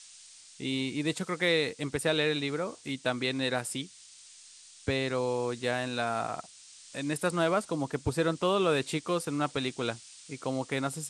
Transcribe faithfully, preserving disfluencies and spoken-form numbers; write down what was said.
Y, y de hecho creo que empecé a leer el libro y también era así, pero ya en la, en estas nuevas como que pusieron todo lo de chicos en una película y como que no sé